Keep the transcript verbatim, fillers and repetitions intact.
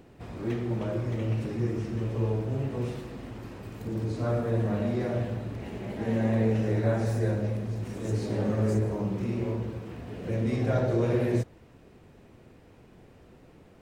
Luego María, enseguida hicimos todos juntos. Tu salve María, llena eres de gracia, el Señor es contigo. Bendita tú eres